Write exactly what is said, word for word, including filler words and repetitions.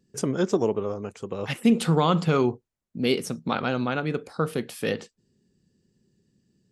It's a, it's a little bit of a mix of both. I think Toronto may it's a, might, might not be the perfect fit,